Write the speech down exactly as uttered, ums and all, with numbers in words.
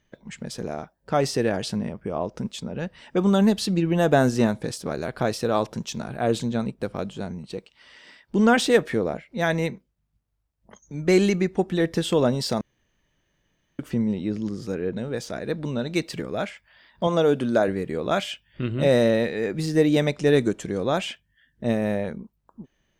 Mesela Kayseri her sene yapıyor Altın Çınar'ı ve bunların hepsi birbirine benzeyen festivaller. Kayseri Altın Çınar, Erzincan ilk defa düzenleyecek. Bunlar şey yapıyorlar, yani belli bir popülaritesi olan insan, Türk filmi yıldızlarını vesaire bunları getiriyorlar. Onlara ödüller veriyorlar. Hı hı. Ee, bizleri yemeklere götürüyorlar. Ee,